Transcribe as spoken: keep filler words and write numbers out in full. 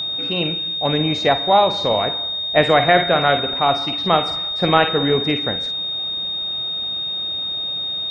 him on the New South Wales side, as I have done over the past six months, to make a real difference.